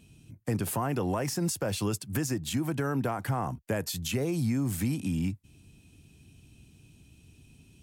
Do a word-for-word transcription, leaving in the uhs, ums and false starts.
And to find a licensed specialist, visit Juvederm dot com. That's J U V E